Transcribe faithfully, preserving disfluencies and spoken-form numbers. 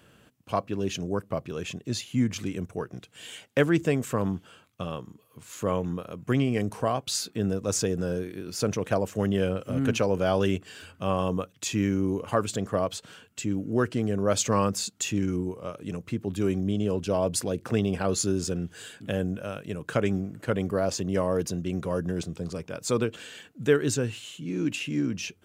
population, work population, is hugely important. Everything from um, from bringing in crops in the, let's say in the Central California, uh, mm. Coachella Valley, um, to harvesting crops, to working in restaurants, to uh, you know people doing menial jobs like cleaning houses and and uh, you know cutting cutting grass in yards and being gardeners and things like that. So there there is a huge huge